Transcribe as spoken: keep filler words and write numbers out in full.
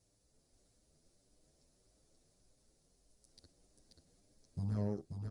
You know,